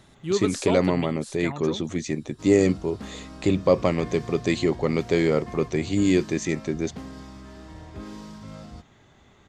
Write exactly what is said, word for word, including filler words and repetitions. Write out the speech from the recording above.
You Si el que la assaulted mamá me, you no te dedicó scoundrel. suficiente tiempo, que el papá no te protegió cuando te debió haber protegido, te sientes